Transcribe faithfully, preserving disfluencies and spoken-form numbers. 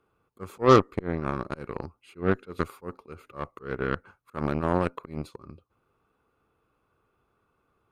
Before appearing on Idol, she worked as a forklift operator from Inala, Queensland.